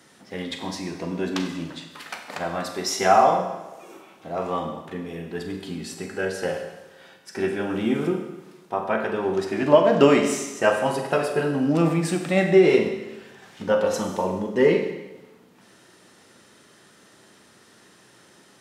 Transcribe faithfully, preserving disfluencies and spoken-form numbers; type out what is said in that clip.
Se a gente conseguiu, estamos em dois mil e vinte. Gravar um especial, gravamos, primeiro, dois mil e quinze, tem que dar certo. Escrever um livro, papai, cadê o ovo? Escrevi logo é dois. Se Afonso que estava esperando um, eu vim surpreender ele. Mudar para São Paulo, mudei.